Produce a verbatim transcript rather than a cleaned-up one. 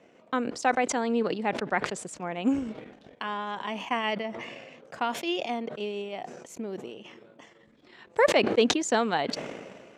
Um, start by telling me what you had for breakfast this morning. Uh, I had coffee and a smoothie. Perfect. Thank you so much.